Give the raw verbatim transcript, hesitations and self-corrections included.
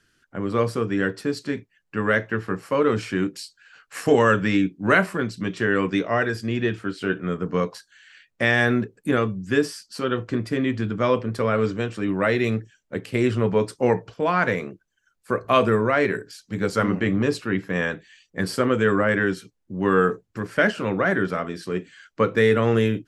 I was also the artistic director for photo shoots for the reference material the artist needed for certain of the books. And, you know, this sort of continued to develop until I was eventually writing occasional books or plotting for other writers, because I'm a big mystery fan. And some of their writers were professional writers, obviously, but they had only